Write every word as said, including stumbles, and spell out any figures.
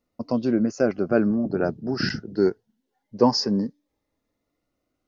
Entendu le message de Valmont de la bouche de Danceny.